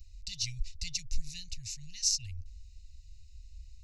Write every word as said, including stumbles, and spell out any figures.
Did you, did you prevent her from listening?